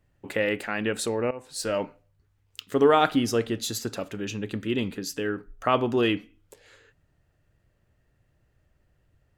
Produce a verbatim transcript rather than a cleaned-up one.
okay, kind of, sort of. So for the Rockies, like, it's just a tough division to compete in because they're probably